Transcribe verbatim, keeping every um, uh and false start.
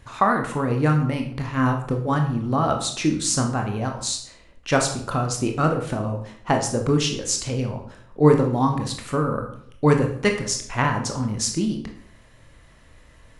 Hard for a young Mink to have the one he loves choose somebody else, just because the other fellow has the bushiest tail, or the longest fur, or the thickest pads on his feet.